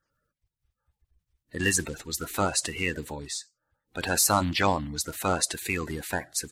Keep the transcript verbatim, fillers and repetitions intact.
Elizabeth was the first to hear the voice, but her son John was the first to feel the effects of